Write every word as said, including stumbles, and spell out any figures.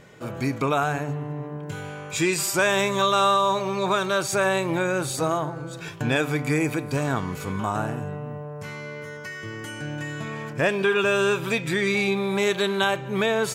Be blind. She sang along when I sang her songs, never gave a damn for mine. And her lovely dream made a nightmare